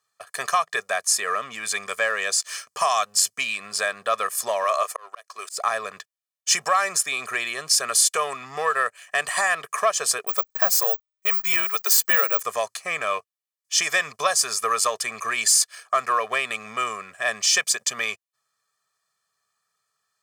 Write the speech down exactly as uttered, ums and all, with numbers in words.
concocted that serum using the various pods, beans, and other flora of her recluse island. She brines the ingredients in a stone mortar and hand crushes it with a pestle imbued with the spirit of the volcano. She then blesses the resulting grease under a waning moon and ships it to me.